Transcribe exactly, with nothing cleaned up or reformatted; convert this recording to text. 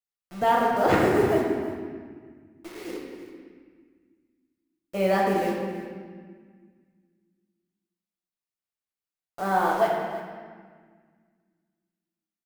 Dardo. eh, dátiles. Ah, bueno.